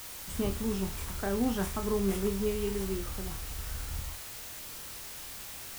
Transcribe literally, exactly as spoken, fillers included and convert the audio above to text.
снять лужу. Такая лужа огромная, мы из нее еле выехали.